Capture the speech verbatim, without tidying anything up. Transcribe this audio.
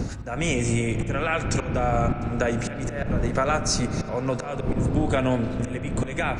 da mesi. Tra l'altro da, dai piani terra dei palazzi ho notato che sbucano delle piccole gabbie